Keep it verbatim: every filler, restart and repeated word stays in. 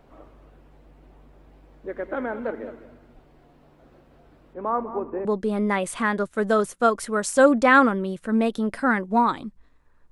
ये कहता मैं अंदर गया, इमाम को दे. Will be a nice handle for those folks who are so down on me for making currant wine.